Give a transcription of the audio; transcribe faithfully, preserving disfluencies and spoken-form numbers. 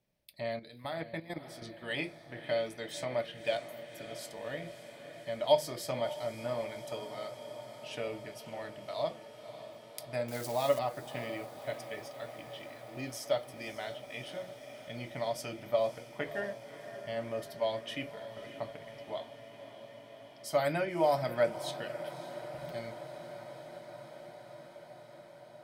And in my opinion, this is great because there's so much depth to the story and also so much unknown until the show gets more developed. Then there's a lot of opportunity with a text-based R P G. It leaves stuff to the imagination, and you can also develop it quicker and, most of all, cheaper for the company as well. So I know you all have read the script, and